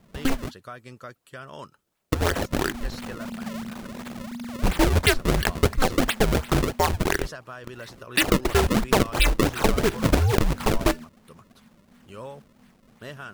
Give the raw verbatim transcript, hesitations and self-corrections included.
Niin se kaiken kaikkiaan on. Keskellä päivää. Kesäpäivillä sitä oli tullut vihaa ja tosiaan koronavirrat. Joo, mehän